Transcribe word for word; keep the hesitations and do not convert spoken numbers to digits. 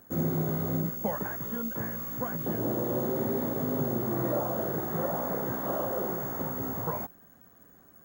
For action and traction. From